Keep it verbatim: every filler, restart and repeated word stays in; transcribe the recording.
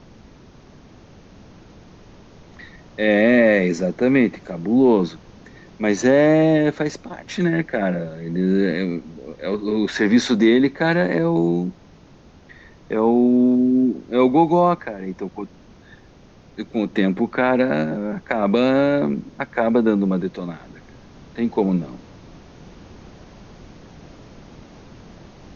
É, exatamente, cabuloso. Mas é, faz parte, né, cara? Ele, é, é o, o serviço dele, cara, é o, é o, é o gogó, cara. Então, com, com o tempo, o cara acaba, acaba dando uma detonada. Tem como não.